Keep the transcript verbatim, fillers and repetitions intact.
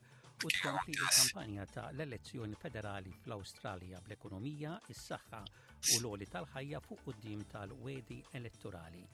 u tkompli l-kampanja ta' l-elezzjoni federali fl-Awstralja bl-ekonomija, is-saħħa u l-għoli tal-ħajja fuq quddiem tal-wedi elettorali.